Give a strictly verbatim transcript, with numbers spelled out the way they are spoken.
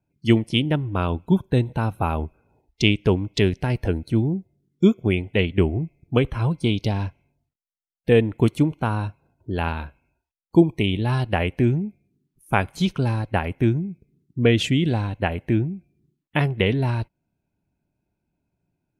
dùng chỉ năm màu guốc tên ta vào, trì tụng trừ tai thần chú, ước nguyện đầy đủ mới tháo dây ra. Tên của chúng ta là Cung Tỳ La Đại Tướng, Phạt Chiết La Đại Tướng, Mê Súy La Đại Tướng, An Để La.